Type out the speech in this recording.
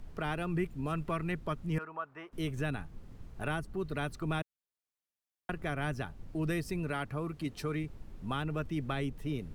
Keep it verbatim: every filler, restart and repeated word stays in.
प्रारम्भिक मनपर्ने पत्नीहरूमध्ये एकजना राजपूत राजकुमारका राजा उदय सिंह राठौरकी छोरी मानवती बाई थिइन्।